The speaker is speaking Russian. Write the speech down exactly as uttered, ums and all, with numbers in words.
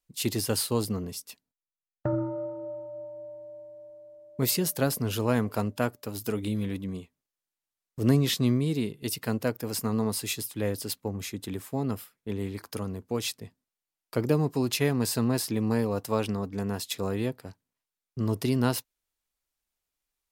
через осознанность. Мы все страстно желаем контактов с другими людьми. В нынешнем мире эти контакты в основном осуществляются с помощью телефонов или электронной почты. Когда мы получаем смс или мейл от важного для нас человека, внутри нас